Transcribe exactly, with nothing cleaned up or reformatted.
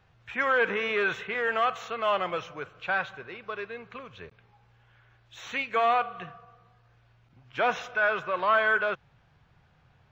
Purity is here not synonymous with chastity, but it includes it. See God just as the liar does